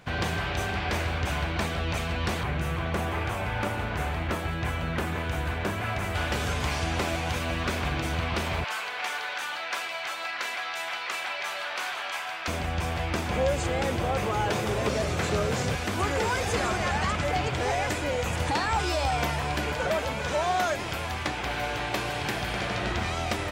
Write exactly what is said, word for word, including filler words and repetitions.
Bush and Budweiser, they got the choice. We're going to on our backstage passes. Hell yeah! Fucking fun!